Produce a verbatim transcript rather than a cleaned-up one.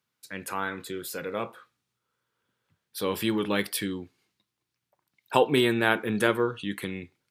and time to set it up. So if you would like to help me in that endeavor, you can